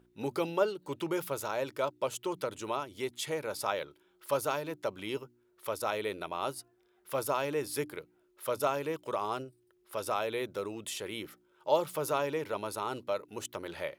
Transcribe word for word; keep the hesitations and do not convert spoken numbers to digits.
मुकम्मल कुतुब-ए-फ़ज़ाइल का पश्तो तर्जुमा ये छह रसाइल फ़ज़ाइल-ए-तब्लीग़, फ़ज़ाइल-ए-नमाज़, फ़ज़ाइल-ए-ज़िक्र, फ़ज़ाइल-ए-क़ुरआन, फ़ज़ाइल-ए-दरूद शरीफ़ और फ़ज़ाइल-ए-रमज़ान पर मुश्तमिल है।